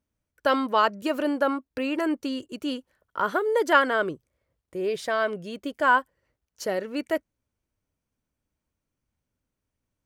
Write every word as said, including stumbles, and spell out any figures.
तं वाद्यवृन्दं प्रीणन्ति इति अहं न जानामि। तेषां गीतिका चर्वितचित्तगानानि सन्ति।